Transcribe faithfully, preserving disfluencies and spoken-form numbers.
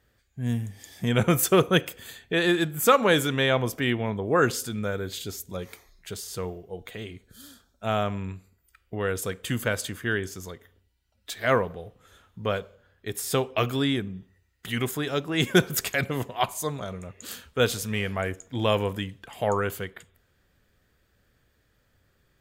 You know, so like it, in some ways it may almost be one of the worst in that it's just like just so okay. Um, whereas like Too Fast, Too Furious is like terrible, but it's so ugly and beautifully ugly. It's kind of awesome. I don't know, but that's just me and my love of the horrific